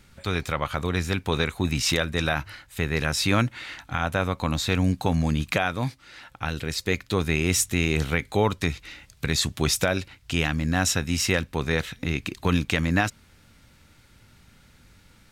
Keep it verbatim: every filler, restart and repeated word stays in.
de Trabajadores del Poder Judicial de la Federación ha dado a conocer un comunicado al respecto de este recorte presupuestal que amenaza, dice, al poder, eh, que, con el que amenaza